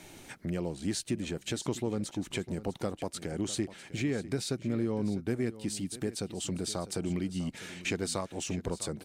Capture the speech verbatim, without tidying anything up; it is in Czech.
Mělo zjistit, že v Československu, včetně Podkarpatské Rusy, žije deset milionů devět tisíc pět set osmdesát sedm lidí, šedesát osm procent